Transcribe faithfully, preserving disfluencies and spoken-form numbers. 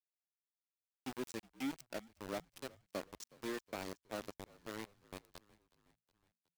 He was accused of corruption, but was cleared by his parliamentary conviction.